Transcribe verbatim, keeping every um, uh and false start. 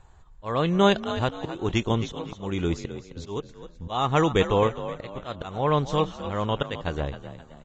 অৰণ্যই আধাতকৈ অধিক অঞ্চল সামৰি লৈছে, য'ত বাঁহ আৰু বেতৰ একোটা ডাঙৰ অঞ্চল সাধাৰণতে দেখা যায়।